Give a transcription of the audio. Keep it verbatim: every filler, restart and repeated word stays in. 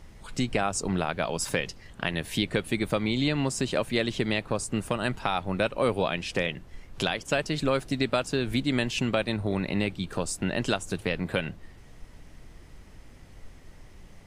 die Gasumlage ausfällt. Eine vierköpfige Familie muss sich auf jährliche Mehrkosten von ein paar hundert Euro einstellen. Gleichzeitig läuft die Debatte, wie die Menschen bei den hohen Energiekosten entlastet werden können.